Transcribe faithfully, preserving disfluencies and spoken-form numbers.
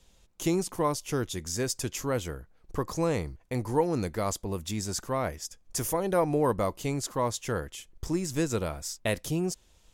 King's Cross Church exists to treasure, proclaim, and grow in the gospel of Jesus Christ. To find out more about King's Cross Church, please visit us at King's